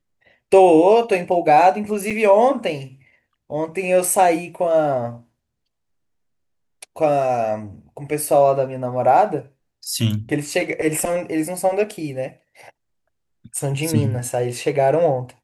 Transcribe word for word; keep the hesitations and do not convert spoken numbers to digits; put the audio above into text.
Tô, tô empolgado. Inclusive ontem, ontem eu saí com a, com a, com o pessoal lá da minha namorada, Sim, que eles chegam, eles são, eles não são daqui, né? São de sim. Minas, aí eles chegaram ontem.